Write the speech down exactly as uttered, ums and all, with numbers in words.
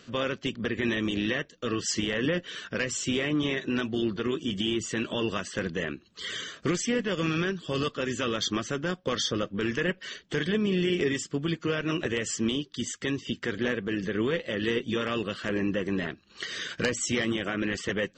Бары тик бер генә милләт, Русияле, Россияне булдыру идеясен алга сөрде. Русиядә гомумән халык ризалашмаса да каршылык белдереп, төрле милли республикаларның рәсми кискен фикерләр белдерүе әле яралгы хәлендә генә. Россиянега мөнәсәбәт